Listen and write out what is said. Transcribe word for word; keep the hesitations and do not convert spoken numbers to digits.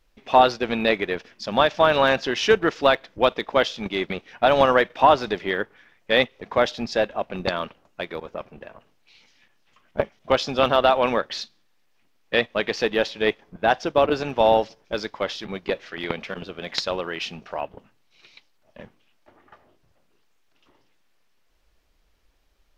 positive and negative. So my final answer should reflect what the question gave me. I don't want to write positive here. Okay, the question said up and down. I go with up and down. All right, questions on how that one works? Okay, like I said yesterday, that's about as involved as a question would get for you in terms of an acceleration problem.